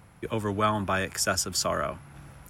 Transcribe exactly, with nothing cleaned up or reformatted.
overwhelmed by excessive sorrow.